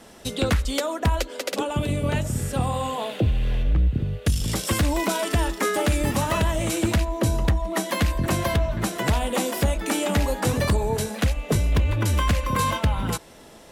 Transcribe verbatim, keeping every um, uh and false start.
jóg ci yow daal bala muy weesoo su may dàkk tey waay waaye day fekk yow nga gëm ko